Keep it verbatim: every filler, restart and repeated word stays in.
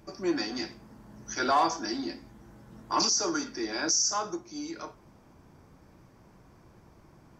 में नहीं है, खिलाफ नहीं है। हम समझते हैं सब की